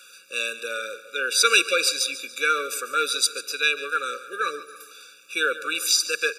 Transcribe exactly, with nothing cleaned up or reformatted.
And uh, there are so many places you could go for Moses, but today we're gonna we're gonna hear a brief snippet